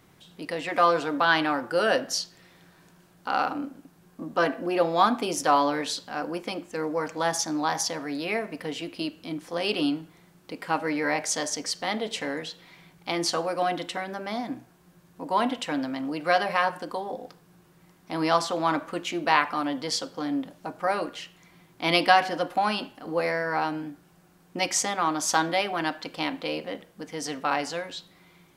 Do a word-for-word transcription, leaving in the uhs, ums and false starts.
because your dollars are buying our goods. Um, but we don't want these dollars. Uh, we think they're worth less and less every year because you keep inflating to cover your excess expenditures. And so we're going to turn them in. We're going to turn them in. We'd rather have the gold. And we also want to put you back on a disciplined approach. And it got to the point where um, Nixon on a Sunday went up to Camp David with his advisors,